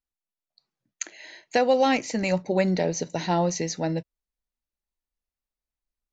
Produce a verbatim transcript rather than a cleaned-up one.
There were lights in the upper windows of the houses when the